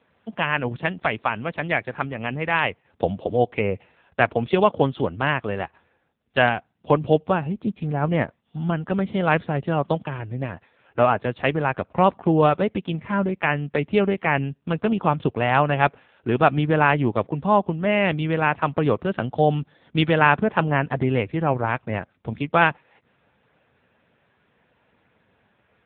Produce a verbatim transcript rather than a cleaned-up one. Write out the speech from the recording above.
ต้องการโอ้ฉันใฝ่ฝันว่าฉันอยากจะทำอย่างนั้นให้ได้ผมผมโอเคแต่ผมเชื่อว่าคนส่วนมากเลยแหละจะค้นพบว่าเฮ้ยจริงๆแล้วเนี่ยมันก็ไม่ใช่ไลฟ์สไตล์ที่เราต้องการนี่นะเราอาจจะใช้เวลากับครอบครัวไปไปกินข้าวด้วยกันไปเที่ยวด้วยกันมันก็มีความสุขแล้วนะครับหรือแบบมีเวลาอยู่กับคุณพ่อคุณแม่มีเวลาทำประโยชน์เพื่อสังคมมีเวลาเพื่อทำงานอดิเรกที่เรารักเนี่ยผมคิดว่า